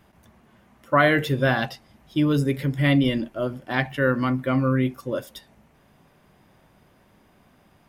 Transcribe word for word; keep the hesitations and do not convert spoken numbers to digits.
Prior to that, he was the companion of actor Montgomery Clift.